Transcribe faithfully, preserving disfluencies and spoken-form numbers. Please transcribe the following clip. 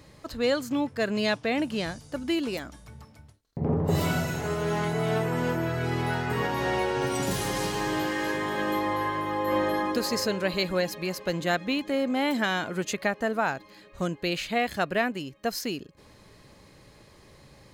Wales ਨੂੰ ਕਰਨੀਆਂ ਪੈਣਗੀਆਂ ਤਬਦੀਲੀਆਂ। ਤੁਸੀਂ ਸੁਣ ਰਹੇ ਹੋ ਐਸ ਬੀ ਐਸ ਪੰਜਾਬੀ ਤੇ ਮੈਂ ਹਾਂ ਰੁਚਿਕਾ ਤਲਵਾਰ। ਹੁਣ ਪੇਸ਼ ਹੈ ਖਬਰਾਂ ਦੀ ਤਫਸੀਲ।